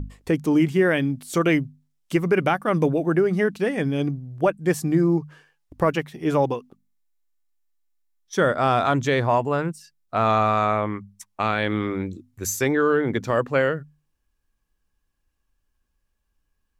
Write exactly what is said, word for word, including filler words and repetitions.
take the lead here and sort of give a bit of background about what we're doing here today and then what this new project is all about. Sure. Uh, I'm Jay Hovland. Um, I'm the singer and guitar player